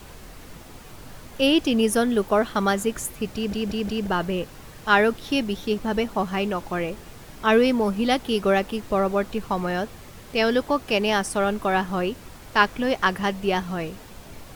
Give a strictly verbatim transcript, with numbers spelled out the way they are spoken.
এই তিনিজন লোকৰ সামাজিক স্থিতিৰ বাবে আৰক্ষীয়ে বিশেষভাৱে সহায় নকৰে আৰু এই মহিলা কেইগৰাকীক পৰৱৰ্তী সময়ত তেওঁলোকক কেনে আচৰণ কৰা হয় তাক লৈ আঘাত দিয়া হয়।